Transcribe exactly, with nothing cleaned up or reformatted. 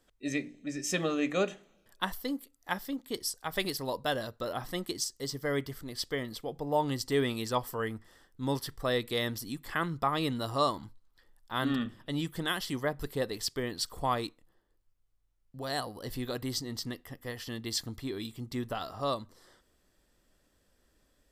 Is it is it similarly good? I think I think it's I think it's a lot better, but I think it's it's a very different experience. What Belong is doing is offering multiplayer games that you can buy in the home, and mm. and you can actually replicate the experience quite well if you've got a decent internet connection and a decent computer. You can do that at home.